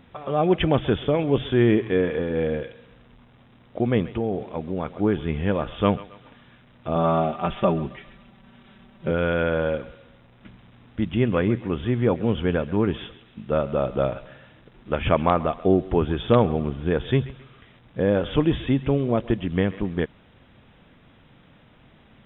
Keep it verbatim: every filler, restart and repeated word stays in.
Na última sessão você é, é, comentou alguma coisa em relação à, à saúde, é, pedindo aí, inclusive, alguns vereadores da, da, da, da chamada oposição, vamos dizer assim, é, solicitam um atendimento